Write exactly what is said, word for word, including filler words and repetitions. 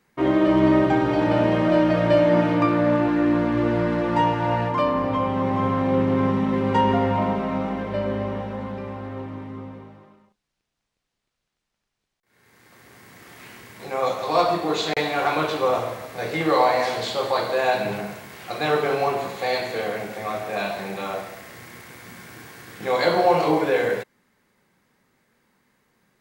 People are saying, you know, how much of a, a hero I am and stuff like that, and I've never been one for fanfare or anything like that, and uh, you know, everyone over there